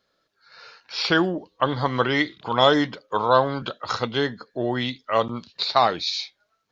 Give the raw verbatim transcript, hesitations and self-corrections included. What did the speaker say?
Lliw yng Nghymru gwnaed rownd ychydig wy yn llaes.